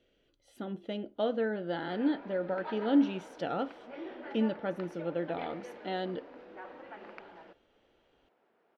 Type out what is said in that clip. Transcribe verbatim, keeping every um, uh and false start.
something other than their barky, lungy stuff in the presence of other dogs. And